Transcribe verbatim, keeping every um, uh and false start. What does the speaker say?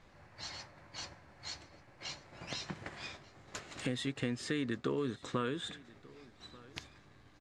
As you can see, the door is closed.